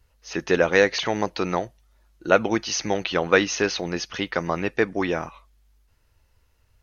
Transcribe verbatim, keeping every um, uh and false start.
C'était la réaction maintenant, l'abrutissement qui envahissait son esprit comme un épais brouillard.